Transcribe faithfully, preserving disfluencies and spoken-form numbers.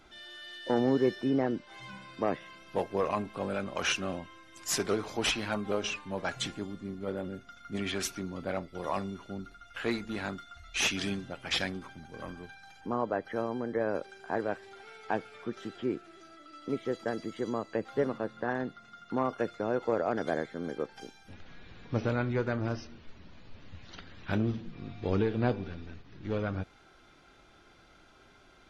امور دینم باش. با قرآن کاملا آشنا، صدای خوشی هم داشت. ما بچه که بودیم یادمه می‌نشستیم مادرم قرآن میخوند، خیلی هم شیرین و قشنگ میخوند قرآن رو. ما بچه هامون رو هر وقت از کوچیکی میشستن پیش ما قصه میخواستن، ما قصه های قرآن رو براشون میگفتیم. مثلا یادم هست هنوز بالغ نبودم، یادم هست